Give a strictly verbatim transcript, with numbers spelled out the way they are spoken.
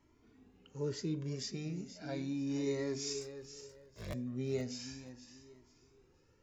O C B C, I E A S, and V S.